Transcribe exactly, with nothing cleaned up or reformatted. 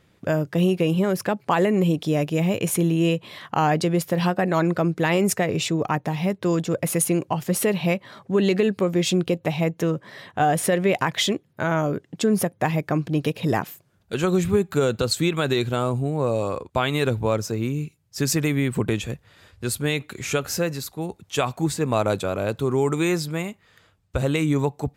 کہیں کہیں ہیں اس کا پالن نہیں کیا گیا ہے. اسی لیے جب اس طرح کا نان کمپلائنس کا ایشو آتا ہے تو جو اسیسنگ آفیسر ہے وہ لیگل پروویژن کے تحت سروے ایکشن چن سکتا ہے کمپنی کے خلاف. اچھا خوشبو، ایک تصویر میں دیکھ رہا ہوں پائنیئر اخبار سے ہی، سی سی ٹی وی فوٹیج ہے جس میں ایک شخص ہے جس کو چاقو سے مارا جا رہا ہے. تو روڈ ویز میں پہلے یوک کو